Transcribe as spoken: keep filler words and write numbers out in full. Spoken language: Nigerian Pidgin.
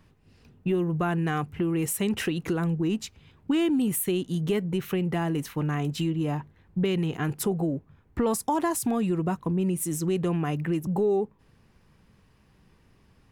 Yoruba na pluricentric language wey mean say e get different dialects for Nigeria, Benin and Togo, plus other small Yoruba communities wey don migrate go